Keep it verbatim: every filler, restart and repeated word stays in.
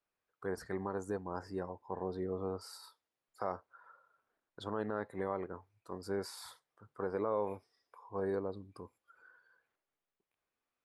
Pero es que el mar es demasiado corrosivo, es- o sea, eso no hay nada que le valga. Entonces, por ese lado, jodido el asunto.